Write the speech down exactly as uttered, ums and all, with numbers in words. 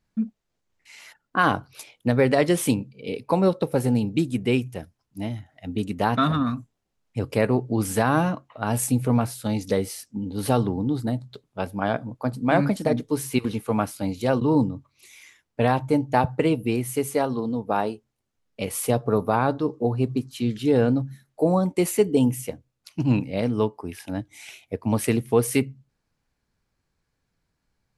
Ah, na verdade, assim, eh, como eu estou fazendo em Big Data, né, é Big Data, Aham, eu quero usar as informações das, dos alunos, né, a maior, quanti- maior sim, quantidade sim. possível de informações de aluno, para tentar prever se esse aluno vai, eh, ser aprovado ou repetir de ano com antecedência. É louco isso, né? É como se ele fosse